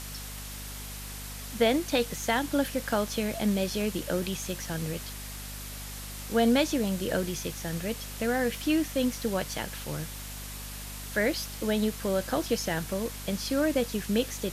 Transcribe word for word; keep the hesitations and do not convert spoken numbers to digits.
Then take a sample of your culture and measure the O D six hundred. When measuring the O D six hundred, there are a few things to watch out for. First, when you pull a culture sample, ensure that you've mixed it